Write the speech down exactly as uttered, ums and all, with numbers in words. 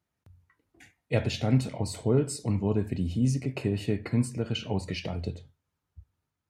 Er bestand aus Holz und wurde für die hiesige Kirche künstlerisch ausgestaltet.